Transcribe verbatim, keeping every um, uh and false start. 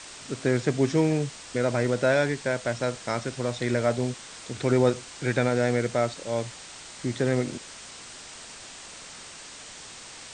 तो तेरे से पूछूं, मेरा भाई बताएगा कि क्या पैसा कहाँ से थोड़ा सही लगा दूं, तो थोड़ी बहुत रिटर्न आ जाए मेरे पास, और फ्यूचर में।